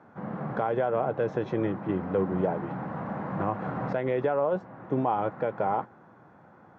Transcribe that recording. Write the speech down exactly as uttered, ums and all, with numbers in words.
ကားကြတော့အသက်၁၈နှစ်ပြည့်လောက်လို့ရပြီနော်ဆိုင်ငယ်ကြတော့သူ့မှာကက်က